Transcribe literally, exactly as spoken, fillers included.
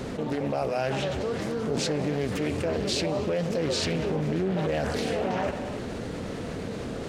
de embalagem, o que significa cinquenta e cinco mil metros.